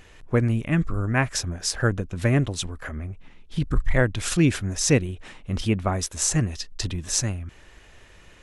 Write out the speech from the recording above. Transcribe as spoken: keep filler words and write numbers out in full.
When the Emperor Maximus heard that the Vandals were coming, he prepared to flee from the city, and he advised the Senate to do the same.